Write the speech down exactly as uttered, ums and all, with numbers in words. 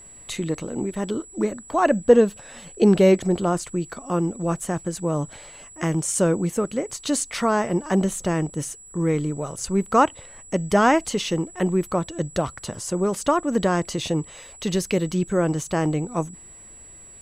too little. And we've had we had quite a bit of engagement last week on WhatsApp as well. And so we thought, let's just try and understand this really well. So we've got a dietitian and we've got a doctor. So we'll start with a dietitian to just get a deeper understanding of